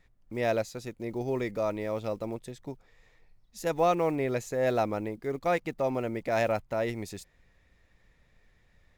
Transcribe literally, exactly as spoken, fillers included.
mielessä sit niinku huligaanien osalta, mutta siis kun se vaan on niille se elämä, niin kyllä kaikki tommonen, mikä herättää ihmisistä